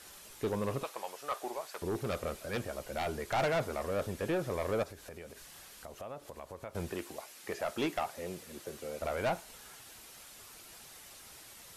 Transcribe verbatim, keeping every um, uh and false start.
que cuando nosotros tomamos una curva se produce una transferencia lateral de cargas de las ruedas interiores a las ruedas exteriores, causadas por la fuerza centrífuga, que se aplica en el centro de gravedad